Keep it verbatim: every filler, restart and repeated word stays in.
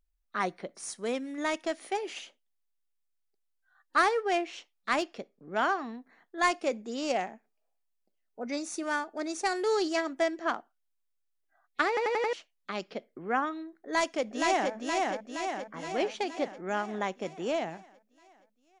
I could swim like a fish. I wish I could run like a deer. 我真希望我能像鹿一样奔跑。I wish I could run like a deer. Like a deer. Like a deer. I wish I could run like a deer.